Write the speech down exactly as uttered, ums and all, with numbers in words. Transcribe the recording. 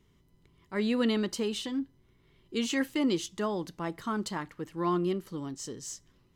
Are you an imitation? Is your finish dulled by contact with wrong influences?